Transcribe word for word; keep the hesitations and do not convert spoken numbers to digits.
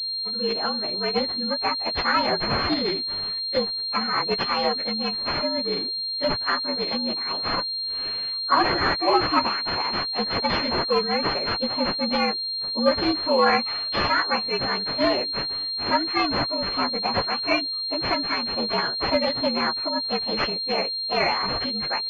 we only we need to look at the child to see if uh, the child's immune facility is properly immunized. Also, schools have access, especially school nurses, because when they're looking for shot records on kids, sometimes schools have the best record, and sometimes they don't. So they can now pull up their patient, their, their uh, students' records